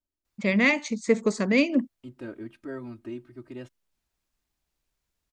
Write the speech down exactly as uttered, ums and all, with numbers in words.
Internet? Você ficou sabendo? Então, eu te perguntei porque eu queria